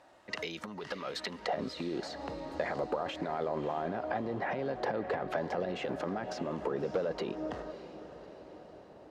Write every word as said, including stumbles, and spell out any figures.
Even with the most intense use. They have a brushed nylon liner and inhaler toe cap ventilation for maximum breathability.